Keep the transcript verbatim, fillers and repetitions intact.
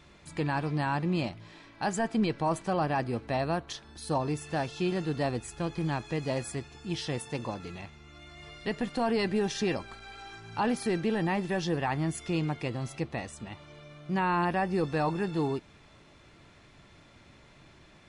narodne armije, a zatim je postala radiopevač, solista hiljadu devetsto pedeset šeste. godine. Repertoar je bio širok, ali su je bile najdraže vranjanske i makedonske pesme. Na Radio Beogradu